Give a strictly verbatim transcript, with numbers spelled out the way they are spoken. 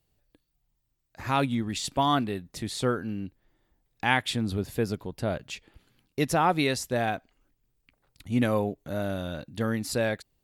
how you responded to certain actions with physical touch. It's obvious that, you know, uh, during sex,